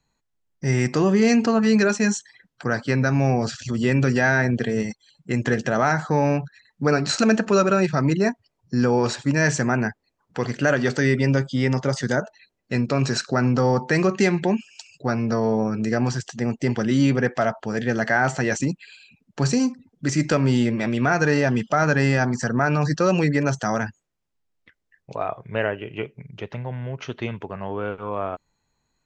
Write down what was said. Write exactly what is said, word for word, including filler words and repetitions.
Eh, todo bien, todo bien, gracias. Por aquí andamos fluyendo ya entre, entre el trabajo. Bueno, yo solamente puedo ver a mi familia los fines de semana, porque claro, yo estoy viviendo aquí en otra ciudad. Entonces, cuando tengo tiempo, cuando digamos este, tengo tiempo libre para poder ir a la casa y así, pues sí, visito a mi, a mi madre, a mi padre, a mis hermanos y todo muy bien hasta ahora. Wow, mira, yo, yo, yo tengo mucho tiempo que no veo a,